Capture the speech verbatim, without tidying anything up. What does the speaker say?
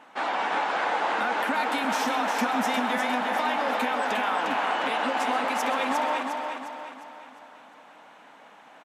A cracking shot comes in during the final countdown. It looks like it's going on.